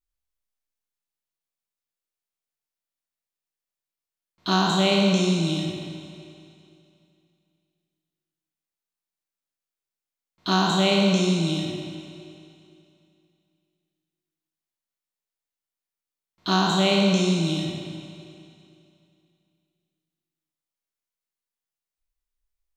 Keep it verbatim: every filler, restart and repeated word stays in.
Areninha, areninha, areninha.